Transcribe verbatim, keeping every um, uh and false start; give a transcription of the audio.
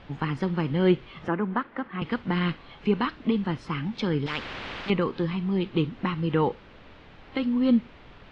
và dông vài nơi, gió Đông Bắc cấp hai, cấp ba, phía Bắc đêm và sáng trời lạnh, nhiệt độ từ hai mươi đến ba mươi độ. Tây Nguyên,